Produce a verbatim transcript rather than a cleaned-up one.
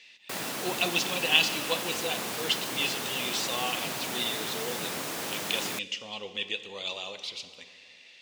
Well, I was going to ask you, what was that first musical you saw at three years old? And I'm guessing in Toronto, maybe at the Royal Alex or something.